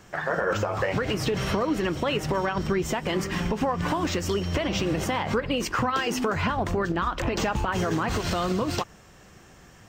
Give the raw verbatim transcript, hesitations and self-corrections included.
her or something. Britney stood frozen in place for around three seconds before cautiously finishing the set. Britney's cries for help were not picked up by her microphone. Most